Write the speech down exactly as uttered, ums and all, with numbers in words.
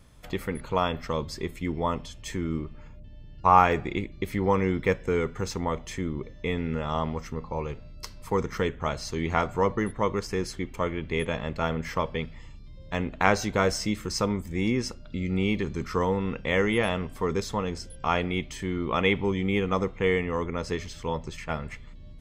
different client jobs if you want to buy the, if you want to get the Presto Mark two in um, whatchamacallit, for the trade price. So you have robbery in progress data, sweep targeted data, and diamond shopping. And as you guys see, for some of these you need the drone area, and for this one is I need to enable you need another player in your organization to launch this challenge.